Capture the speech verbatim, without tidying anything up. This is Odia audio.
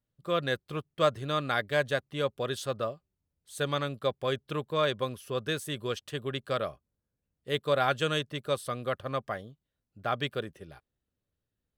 ଙ୍କ ନେତୃତ୍ୱାଧୀନ ନାଗା ଜାତୀୟ ପରିଷଦ ସେମାନଙ୍କ ପୈତୃକ ଏବଂ ସ୍ୱଦେଶୀ ଗୋଷ୍ଠୀଗୁଡ଼ିକର ଏକ ରାଜନୈତିକ ସଂଗଠନ ପାଇଁ ଦାବି କରିଥିଲା ।